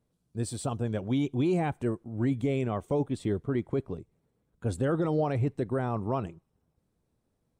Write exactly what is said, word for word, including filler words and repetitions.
This is something that we, we have to regain our focus here pretty quickly because they're going to want to hit the ground running.